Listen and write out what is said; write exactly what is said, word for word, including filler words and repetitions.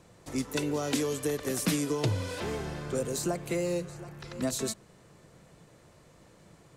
Y tengo a Dios de testigo. Tú eres la que me haces